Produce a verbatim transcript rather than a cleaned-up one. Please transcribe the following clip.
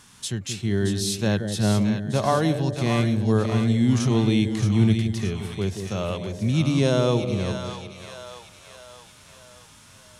research here is that um, the Our Evil Gang were unusually communicative with uh, with media, you know.